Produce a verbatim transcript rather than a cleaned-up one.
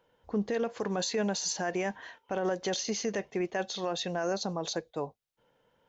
Conté la formació necessària per a l'exercici d'activitats relacionades amb el sector.